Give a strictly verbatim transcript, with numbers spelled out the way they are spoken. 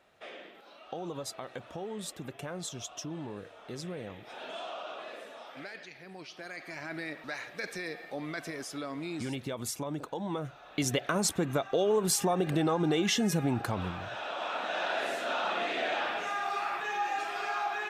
All of us are opposed to the cancer's tumor, Israel. Unity of Islamic Ummah is the aspect that all of Islamic denominations have in common.